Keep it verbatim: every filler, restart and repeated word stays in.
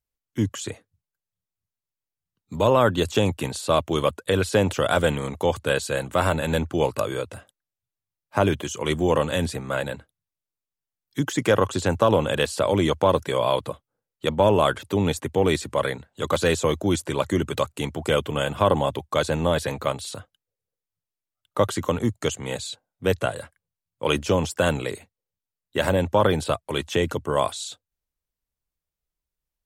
Yksi. Ballard ja Jenkins saapuivat El Centro Avenuen kohteeseen vähän ennen puolta yötä. Hälytys oli vuoron ensimmäinen. Yksikerroksisen talon edessä oli jo partioauto, ja Ballard tunnisti poliisiparin, joka seisoi kuistilla kylpytakkiin pukeutuneen harmaatukkaisen naisen kanssa. Kaksikon ykkösmies, vetäjä, oli John Stanley, ja hänen parinsa oli Jacob Ross.